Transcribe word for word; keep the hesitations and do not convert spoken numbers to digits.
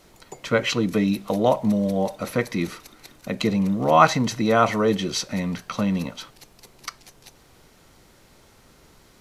to actually be a lot more effective at getting right into the outer edges and cleaning it.